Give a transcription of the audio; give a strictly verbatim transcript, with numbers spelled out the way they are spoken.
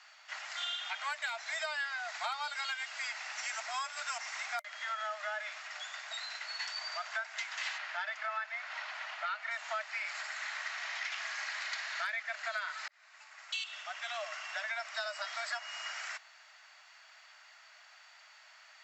అటువంటి అభ్యుద భావాలు గల వ్యక్తి ఈ పౌరులతో వెంకయ్యరావు గారి వర్ధంతి కార్యక్రమాన్ని కాంగ్రెస్ పార్టీ కార్యకర్తల మధ్యలో జరగడం చాలా సంతోషం.